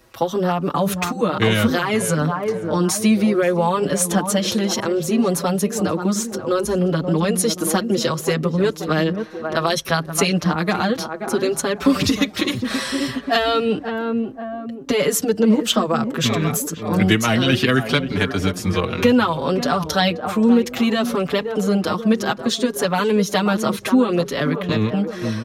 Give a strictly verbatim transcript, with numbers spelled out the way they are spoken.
gesprochen haben, auf Tour, ja. auf Reise. Und Stevie Ray Vaughan ist tatsächlich am siebenundzwanzigsten August neunzehnhundertneunzig, das hat mich auch sehr berührt, weil da war ich gerade zehn Tage alt zu dem Zeitpunkt irgendwie. ähm, der ist mit einem Hubschrauber abgestürzt. Ja. Und, in dem eigentlich Eric Clapton hätte sitzen sollen. Genau, und auch drei Crewmitglieder von Clapton sind auch mit abgestürzt. Er war nämlich damals auf Tour mit Eric Clapton. Mhm.